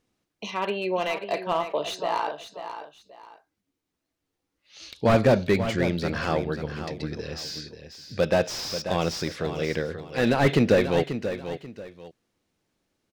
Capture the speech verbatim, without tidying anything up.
how do you want to accomplish that? Well, I've got big well, dreams got big on how we're going how to do this, do this, but that's, but that's honestly for honestly later. For later. And I can divulge. I can divulge.